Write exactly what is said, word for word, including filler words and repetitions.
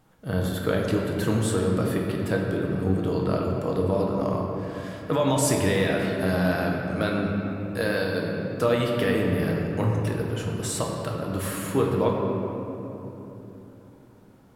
Så skulle jeg egentlig opp til Tromsø og jobbe. Jeg fikk et tilbud om en hovedhold der oppe, og da var det da, det var masse greier. Men da gikk jeg inn i en ordentlig depresjon og satt der. Da får jeg tilbake